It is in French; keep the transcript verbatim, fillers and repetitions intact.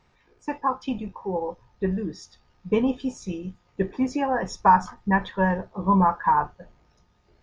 Cette partie du cours de l'Oust bénéficie de plusieurs espaces naturels remarquables.